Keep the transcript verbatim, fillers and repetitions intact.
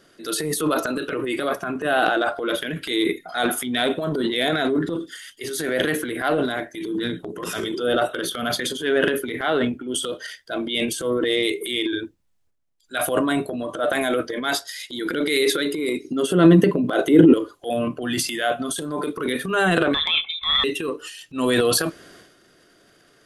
Entonces eso bastante perjudica bastante a, a las poblaciones que al final cuando llegan adultos, eso se ve reflejado en la actitud y el comportamiento de las personas, eso se ve reflejado incluso también sobre el, la forma en cómo tratan a los demás. Y yo creo que eso hay que no solamente compartirlo con publicidad, no sé, no, que- porque es una herramienta, de hecho, novedosa